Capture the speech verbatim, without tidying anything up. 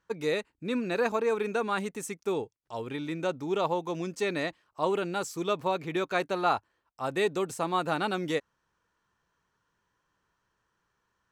ಬಗ್ಗೆ ನಿಮ್ ನೆರೆಹೊರೆಯವ್ರಿಂದ ಮಾಹಿತಿ ಸಿಕ್ತು. ಅವ್ರಿಲ್ಲಿಂದ ದೂರ ಹೋಗೋ ಮುಂಚೆನೇ ಅವ್ರನ್ನ ಸುಲಭ್ವಾಗ್ ಹಿಡ್ಯೋಕಾಯ್ತಲ, ಅದೇ ದೊಡ್ಡ್ ಸಮಾಧಾನ ನಮ್ಗೆ.